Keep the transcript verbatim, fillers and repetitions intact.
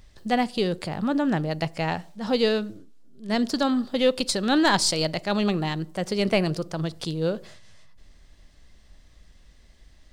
De neki ő kell. Mondom, nem érdekel. De hogy ő, nem tudom, hogy ő kicsit, mondom, ne, az se érdekel, hogy meg nem. Tehát, hogy én tényleg nem tudtam, hogy ki ő.